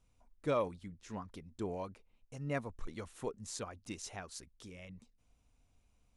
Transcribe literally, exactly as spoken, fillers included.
Go, you drunken dog, and never put your foot inside this house again.